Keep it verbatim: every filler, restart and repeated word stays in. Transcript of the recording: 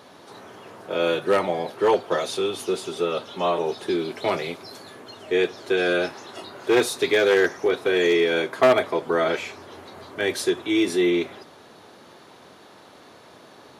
uh, Dremel drill presses. This is a Model two twenty. It uh, this together with a uh, conical brush makes it easy